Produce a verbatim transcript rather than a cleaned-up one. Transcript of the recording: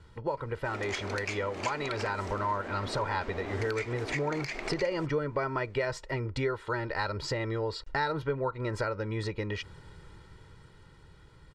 Welcome to Foundation Radio. My name is Adam Bernard, and I'm so happy that you're here with me this morning. Today, I'm joined by my guest and dear friend, Adam Samuels. Adam's been working inside of the music industry